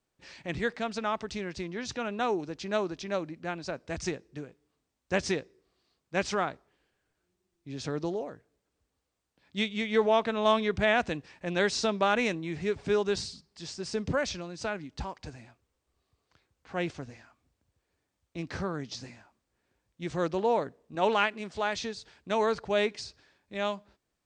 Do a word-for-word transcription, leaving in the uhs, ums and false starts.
And here comes an opportunity, and you're just going to know that you know that you know deep down inside. That's it. Do it. That's it. That's right. You just heard the Lord. You, you, you're walking along your path, and, and there's somebody, and you feel this just this impression on the inside of you. Talk to them. Pray for them. Encourage them. You've heard the Lord. No lightning flashes, no earthquakes, you know,